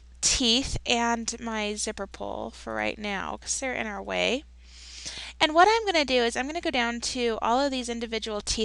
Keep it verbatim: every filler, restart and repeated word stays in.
teeth and my zipper pull for right now because they're in our way. And what I'm going to do is I'm going to go down to all of these individual teeth